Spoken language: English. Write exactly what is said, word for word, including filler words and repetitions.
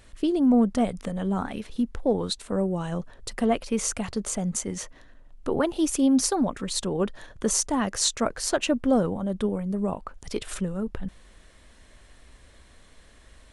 Feeling more dead than alive, he paused for a while to collect his scattered senses, but when he seemed somewhat restored, the stag struck such a blow on a door in the rock that it flew open.